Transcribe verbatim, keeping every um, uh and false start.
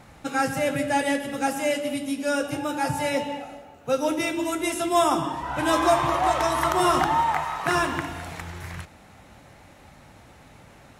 Terima kasih Britania, terima kasih T V tiga, terima kasih pengundi-pengundi semua, penyokong-penyokong semua. Dan